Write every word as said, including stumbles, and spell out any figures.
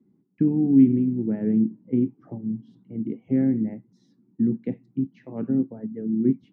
Two women wearing aprons and hairnets look at each other while they reach